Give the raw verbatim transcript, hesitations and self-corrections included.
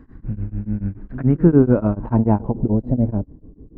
อืมอันนี้คือเอ่อทานยาครบโดสใช่ไหมครับ